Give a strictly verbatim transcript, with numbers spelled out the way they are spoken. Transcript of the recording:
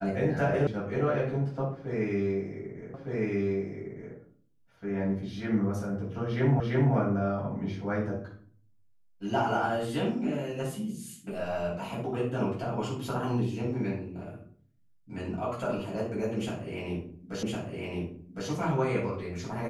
انت ايه طب ايه رأيك انت طب في في في يعني في الجيم مثلا، انت بتروح جيم جيم ولا مش هوايتك؟ لا لا، انا الجيم لذيذ، ب- بحبه جدا وبتاع، وبشوف بصراحه ان الجيم من من اكتر الحاجات بجد، مش ع- يعني بش مش ع- يعني بشوفها هوايه برضه، يعني بشوفها حاجه